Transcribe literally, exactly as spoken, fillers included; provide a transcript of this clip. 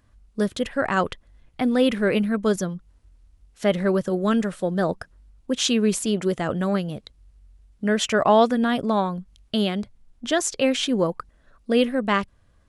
lifted her out, and laid her in her bosom, fed her with a wonderful milk, which she received without knowing it, nursed her all the night long, and, just ere she woke, laid her back